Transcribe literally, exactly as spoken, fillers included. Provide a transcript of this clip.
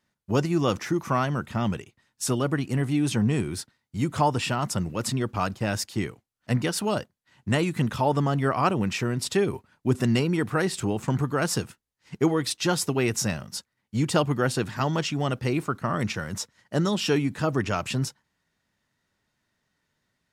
Whether you love true crime or comedy, celebrity interviews or news, you call the shots on what's in your podcast queue. And guess what? Now you can call them on your auto insurance too with the Name Your Price tool from Progressive. It works just the way it sounds. You tell Progressive how much you want to pay for car insurance, and they'll show you coverage options.